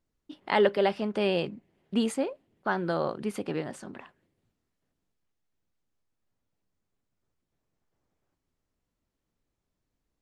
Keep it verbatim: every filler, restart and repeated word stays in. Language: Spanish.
a lo que la gente dice cuando dice que ve una sombra.